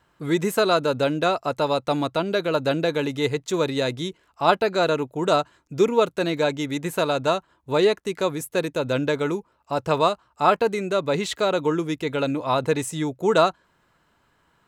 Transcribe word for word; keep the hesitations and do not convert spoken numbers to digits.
ವಿಧಿಸಲಾದ ದಂಡ ಅಥವಾ ತಮ್ಮ ತಂಡಗಳ ದಂಡಗಳಿಗೆ ಹೆಚ್ಚುವರಿಯಾಗಿ, ಆಟಗಾರರು ಕೂಡ ದುರ್ವರ್ತನೆಗಾಗಿ ವಿಧಿಸಲಾದ ವೈಯಕ್ತಿಕ ವಿಸ್ತರಿತ ದಂಡಗಳು ಅಥವಾ ಆಟದಿಂದ ಬಹಿಷ್ಕಾರಗೊಳ್ಳುವಿಕೆಗಳನ್ನು ಆಧರಿಸಿಯೂ ಕೂಡ